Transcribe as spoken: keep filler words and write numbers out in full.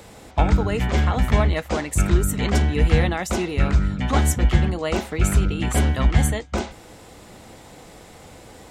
all the way from California for an exclusive interview here in our studio. Plus, we're giving away free C Ds, so don't miss it.